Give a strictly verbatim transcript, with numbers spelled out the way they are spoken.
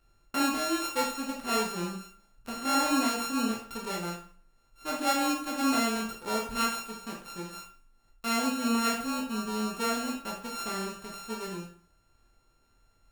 On very festive occasions, the family may commit together, forgetting for the moment all past differences, and uniting in the enjoyment of the same festivity.